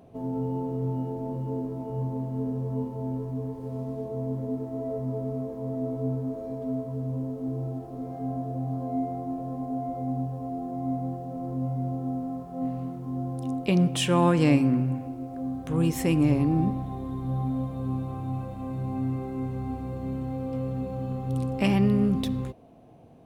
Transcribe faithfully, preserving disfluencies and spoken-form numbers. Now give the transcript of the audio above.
Enjoying breathing in and